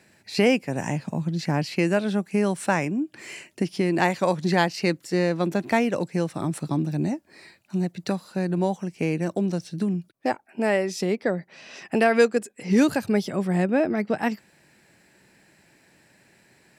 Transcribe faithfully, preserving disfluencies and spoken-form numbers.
Zeker, de eigen organisatie. Dat is ook heel fijn dat je een eigen organisatie hebt. Uh, want dan kan je er ook heel veel aan veranderen. Hè? Dan heb je toch uh, de mogelijkheden om dat te doen. Ja, nee, zeker. En daar wil ik het heel graag met je over hebben. Maar ik wil eigenlijk